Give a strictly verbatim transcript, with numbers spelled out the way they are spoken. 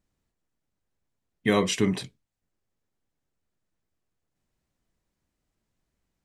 Ja, bestimmt.